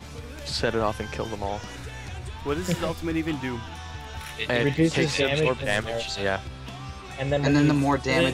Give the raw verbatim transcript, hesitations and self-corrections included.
set it off and kill them all. What does his ultimate even do? It, it reduces takes damage, more damage, yeah. And then, and then the more damage